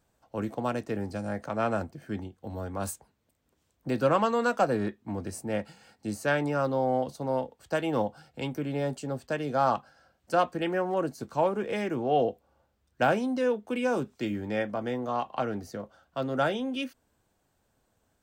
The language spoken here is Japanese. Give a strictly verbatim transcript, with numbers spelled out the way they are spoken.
織り込まれてるんじゃないかななんていうふうに思います。で、ドラマの中でもですね、実際にあの、その二人の遠距離恋愛中の二人が、ザ・プレミアム・モルツ香るエールを ライン で送り合うっていうね、場面があるんですよ。あの、ライン ギフト